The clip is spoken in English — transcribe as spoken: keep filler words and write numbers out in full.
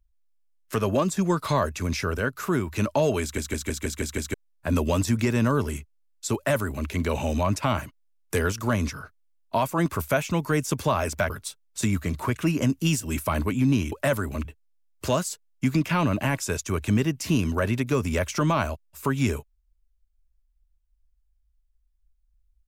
For the ones who work hard to ensure their crew can always go, go, go, go, go, go, go, and the ones who get in early so everyone can go home on time, there's Grainger, offering professional-grade supplies backwards so you can quickly and easily find what you need. Everyone. Plus, you can count on access to a committed team ready to go the extra mile for you.